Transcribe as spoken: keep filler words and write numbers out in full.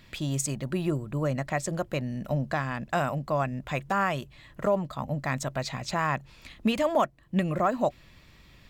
พี ซี ดับเบิลยู ด้วยนะคะซึ่งก็เป็นองค์การเอ่อองค์กรภายใต้ร่มขององค์การสหประชาชาติมีทั้งหมดหนึ่งร้อยหก